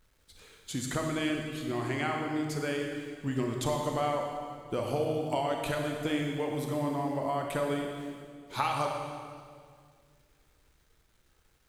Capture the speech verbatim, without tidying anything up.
She's coming in. She's going to hang out with me today. We're going to talk about the whole R. Kelly thing, what was going on with R. Kelly, how her